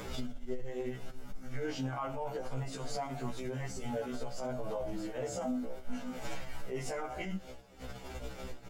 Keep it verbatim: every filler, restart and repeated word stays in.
qui est lieu généralement quatre années sur cinq aux U S et une année sur cinq en dehors des U S. Et c'est un prix